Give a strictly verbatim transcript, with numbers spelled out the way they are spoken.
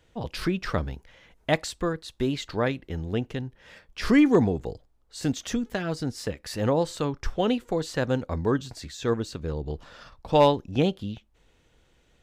Well, tree trimming. Experts based right in Lincoln. Tree removal since two thousand six, and also twenty-four seven emergency service available. Call Yankee